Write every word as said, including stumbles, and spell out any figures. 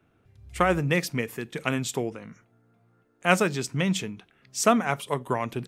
Try the next method to uninstall them. As I just mentioned, some apps are granted